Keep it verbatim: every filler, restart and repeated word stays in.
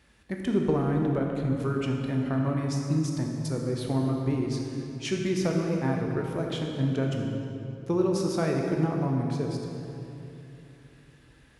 If to the blind but convergent and harmonious instincts of a swarm of bees should be suddenly added reflection and judgment, the little society could not long exist.